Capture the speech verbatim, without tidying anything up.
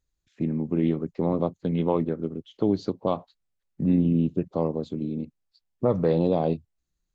film pure io, perché mi ha fatto ogni voglia proprio tutto questo qua di Petpaolo Pasolini. Va bene, dai.